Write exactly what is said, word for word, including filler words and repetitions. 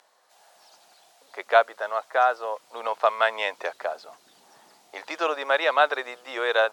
che capitano a caso, lui non fa mai niente a caso. Il titolo di Maria, Madre di Dio, era